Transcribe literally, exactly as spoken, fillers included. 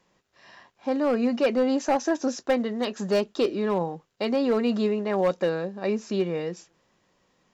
hello, you get the resources to spend the next decade you know and then you only giving them water are you serious